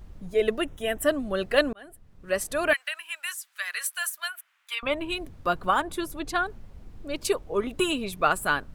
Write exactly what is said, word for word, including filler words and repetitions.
ییٚلہِ بہٕ کینژن مُلکن منٛز ریسٹورینٹن ہٕنٛدس فہرستس منٛز کیمین ہٕنٛدۍ پکوان چھُس وٕچھان، مےٚ چھِ الٹی ہش باسان۔